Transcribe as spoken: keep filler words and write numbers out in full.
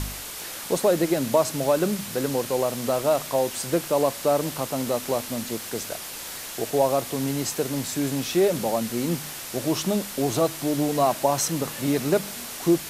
Осылай деген бас мұғалім білім ордаларындағы қауіпсіздік талаптарын қатаңдатылатынын жеткізді. Оқу ағарту министрінің сөзінше, бұған дейін оқушының озат болуына басымдық беріліп, көп